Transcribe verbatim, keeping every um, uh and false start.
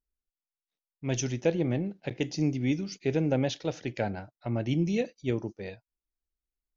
Majoritàriament aquests individus eren de mescla africana, ameríndia i europea.